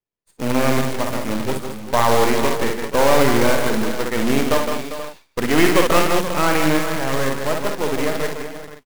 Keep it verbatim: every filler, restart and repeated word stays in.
uno de mis pasatiempos favoritos de toda mi vida desde muy pequeñito, porque he visto tantos animes. A ver, ¿cuál te podría recomendar?